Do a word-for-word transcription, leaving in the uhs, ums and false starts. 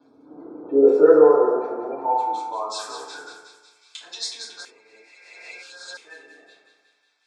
Do a third order for impulse response filter.